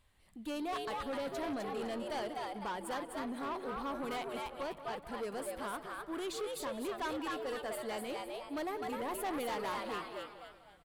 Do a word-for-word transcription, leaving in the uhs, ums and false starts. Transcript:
गेल्या आठवड्याच्या मंदीनंतर बाजार पुन्हा उभा होण्याइतपत अर्थव्यवस्था पुरेशी चांगली कामगिरी करत असल्याने मला दिलासा मिळाला आहे.